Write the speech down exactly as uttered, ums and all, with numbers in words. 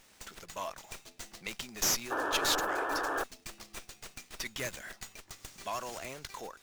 with the bottle, making the seal just right. Together, bottle and cork